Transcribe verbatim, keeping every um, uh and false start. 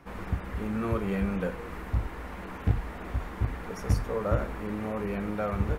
இன்னொரு எண்டு ரெசிஸ்டரோட இன்னொரு எண்டை வந்து